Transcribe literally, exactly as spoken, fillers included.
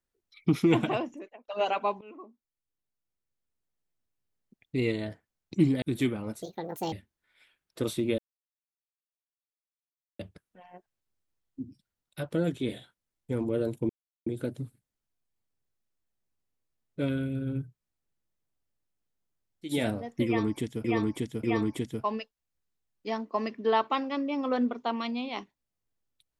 Nggak tahu tuh udah keluar apa belum. Iya, lucu banget sih kalau saya. Terus juga Nah, apa lagi ya yang buatan komika tuh? Eh, Sinyal ada tuh juga yang lucu tuh, juga yang lucu tuh, juga yang lucu tuh. komik yang komik delapan kan dia ngeluarin pertamanya ya.